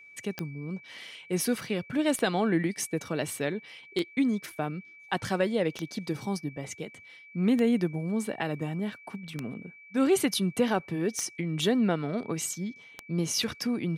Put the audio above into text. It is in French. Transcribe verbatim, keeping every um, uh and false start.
au monde et s'offrir plus récemment le luxe d'être la seule et unique femme à travailler avec l'équipe de France de basket, médaillée de bronze à la dernière Coupe du Monde. Doris est une thérapeute, une jeune maman aussi, mais surtout une